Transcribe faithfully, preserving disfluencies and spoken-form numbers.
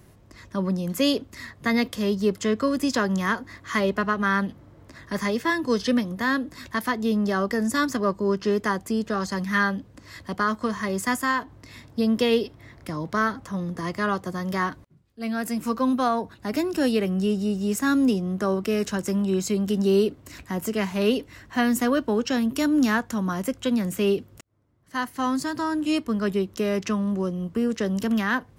嗱，換言之，單一企業最高資助額係八百萬。嗱，睇返僱主名單，嗱，發現有近三十個僱主達資助上限，嗱，包括係莎莎、英基、九巴同大家樂等等㗎。另外，政府公布嗱，根據二零二二二三年度嘅財政預算建議，嗱，即日起向社會保障金額同埋職津人士發放相當於半個月嘅綜援標準金額。